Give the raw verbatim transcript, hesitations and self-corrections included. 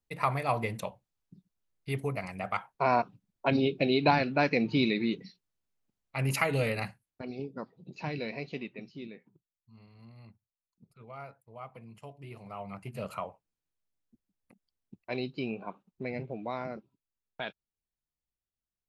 ที่ทำให้เราเรียนจบพี่พูดอย่างนั้นได้ปะอ่าอันนี้อันนี้ได้ได้เต็มที่เลยพี่อันนี้ใช่เลยนะอันนี้แบบใช่เลยให้เครดิตเต็มที่เลยอืมถือว่าถือว่าเป็นโชคดีของเราเนาะที่เจอเขาอันนี้จริงครับไม่งั้นผมว่า